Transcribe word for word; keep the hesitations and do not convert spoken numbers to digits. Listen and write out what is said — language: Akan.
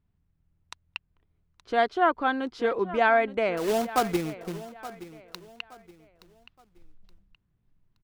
Kyerɛkyerɛ kwan no kyerɛ obiara dɛ wɔmfa benkum.